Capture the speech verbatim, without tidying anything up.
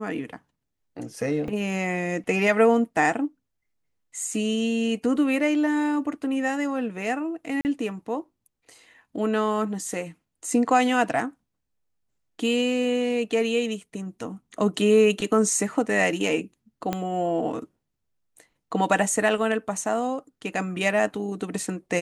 vibra. ¿En serio? Eh, te quería preguntar si tú tuvierais la oportunidad de volver en el tiempo, unos, no sé, cinco años atrás, ¿qué, qué haríais distinto? ¿O qué, qué consejo te daríais como, como para hacer algo en el pasado que cambiara tu, tu presente